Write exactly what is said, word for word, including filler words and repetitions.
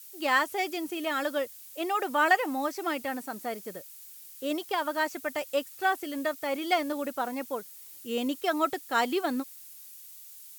Gas ഏജൻസിയിലെ ആളുകൾ എന്നോട് വളരെ മോശമായിട്ടാണ് സംസാരിച്ചത്. എനിക്ക് അവകാശപ്പെട്ട എക്സ്ട്രാ സിലിണ്ടർ തരില്ല എന്ന് കൂടി പറഞ്ഞപ്പോൾ എനിക്കങ്ങോട്ട് കലി വന്നു.